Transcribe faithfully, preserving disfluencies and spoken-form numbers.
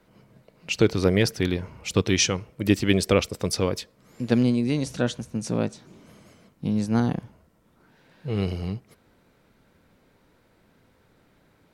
Что это за место или что-то еще, где тебе не страшно станцевать? Да мне нигде не страшно станцевать. Я не знаю. Угу.